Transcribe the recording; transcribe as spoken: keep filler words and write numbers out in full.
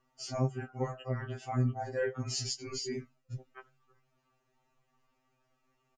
Self-report are defined by their consistency.